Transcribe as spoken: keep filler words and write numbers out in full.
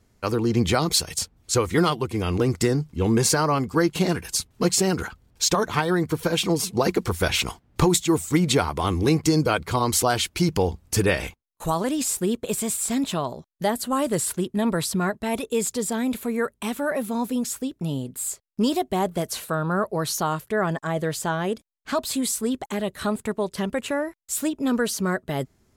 other leading job sites. So if you're not looking on LinkedIn, you'll miss out on great candidates like Sandra. Start hiring professionals like a professional. Post your free job on linkedin dot com slash people today. Quality sleep is essential. That's why the Sleep Number Smart Bed is designed for your ever-evolving sleep needs. Need a bed that's firmer or softer on either side? Helps you sleep at a comfortable temperature? Sleep Number Smart Bed